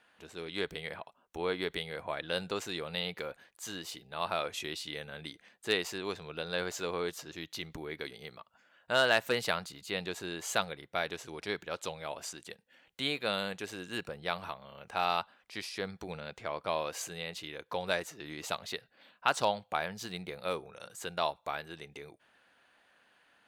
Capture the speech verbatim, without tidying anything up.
就是会越变越好，不会越变越坏。人都是有那个自省，然后还有学习的能力，这也是为什么人类社会会持续进步的一个原因嘛。那来分享几件就是上个礼拜就是我觉得比较重要的事件。第一个呢，就是日本央行呢，它去宣布呢调高十年期的公债殖利率上限，它从 百分之零点二五 呢升到 百分之零点五。